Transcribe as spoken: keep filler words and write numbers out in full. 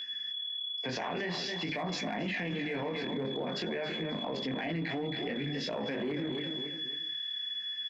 Das alles, die ganzen Einschränkungen, die er hat, über Bord zu werfen, aus dem einen Grund, er will das auch erleben,